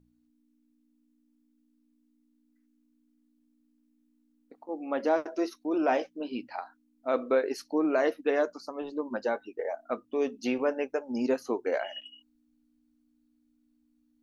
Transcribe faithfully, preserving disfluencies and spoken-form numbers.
देखो, मजा तो स्कूल लाइफ में ही था। अब स्कूल लाइफ गया तो समझ लो मजा भी गया, अब तो जीवन एकदम नीरस हो गया है।